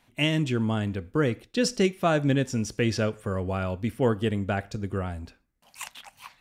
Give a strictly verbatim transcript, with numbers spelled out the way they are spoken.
and your mind a break, just take five minutes and space out for a while before getting back to the grind.